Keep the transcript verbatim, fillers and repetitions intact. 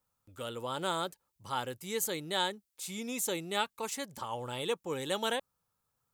गलवानांत भारतीय सैन्यान चिनी सैन्याक कशें धांवडायलें पळयलें मरे?